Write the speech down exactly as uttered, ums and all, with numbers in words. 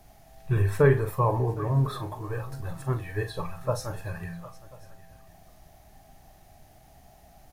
Les feuilles de forme oblongue sont couvertes d'un fin duvet sur la face inférieure.